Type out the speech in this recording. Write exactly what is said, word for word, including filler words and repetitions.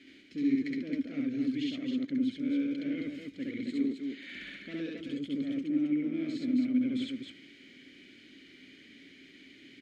ክተት ኣብ ህዝቢ ሻዕብያ ከም ዝፈጠፍ ተገሊጹ ካልእ ትሕዝቶታት ኣለውና ሰምና መደበሱ